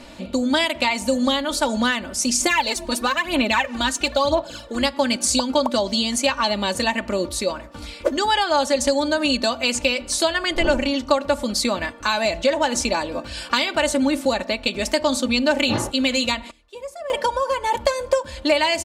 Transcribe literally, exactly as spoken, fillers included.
Tu marca es de humanos a humanos. Si sales, pues vas a generar más que todo una conexión con tu audiencia, además de las reproducciones. Número dos, el segundo mito es que solamente los reels cortos funcionan. A ver, yo les voy a decir algo. A mí me parece muy fuerte que yo esté consumiendo reels y me digan, ¿quieres saber cómo ganar tanto? Lee la descripción